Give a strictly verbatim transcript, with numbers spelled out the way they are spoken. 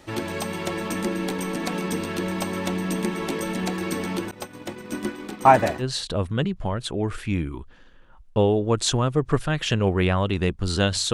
Hi there. Of many parts or few, or whatsoever perfection or reality they possess,